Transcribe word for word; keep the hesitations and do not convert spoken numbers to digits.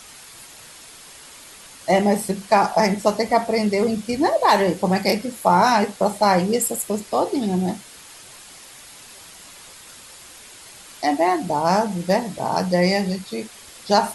É, mas se ficar, a gente só tem que aprender o itinerário, aí, como é que a gente faz para sair, essas coisas todinhas, né? É verdade, verdade. Aí a gente já